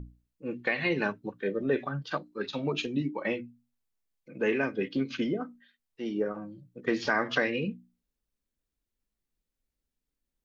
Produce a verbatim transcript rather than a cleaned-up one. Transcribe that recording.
Ừ, cái này là một cái vấn đề quan trọng ở trong mỗi chuyến đi của em, đấy là về kinh phí á. Thì ờ, cái giá vé